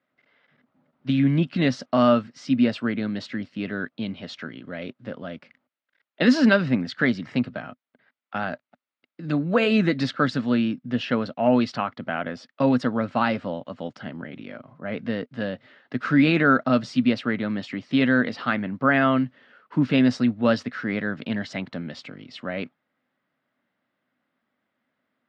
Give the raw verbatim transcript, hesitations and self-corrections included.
the uniqueness of C B S Radio Mystery Theater in history, right? That like, and this is another thing that's crazy to think about. Uh, the way that discursively the show is always talked about is, oh, it's a revival of old time radio, right? The the the creator of C B S Radio Mystery Theater is Hyman Brown, who famously was the creator of Inner Sanctum Mysteries, right?